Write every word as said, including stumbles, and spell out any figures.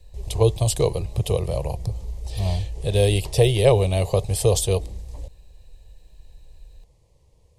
skjuten skovel på tolv år där uppe. Mm. Det gick tio år innan jag sköt min första upp.